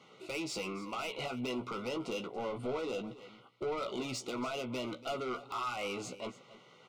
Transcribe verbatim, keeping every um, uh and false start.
facing might have been prevented or avoided, or at least there might have been other eyes and